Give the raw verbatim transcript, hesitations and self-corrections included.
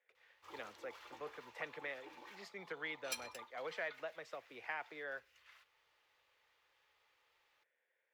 you know, it's like the book of the Ten Commandments. You just need to read them, I think. I wish I had let myself be happier.